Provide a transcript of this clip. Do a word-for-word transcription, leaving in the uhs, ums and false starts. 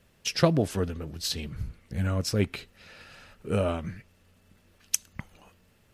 it's trouble for them, it would seem. You know, it's like, um,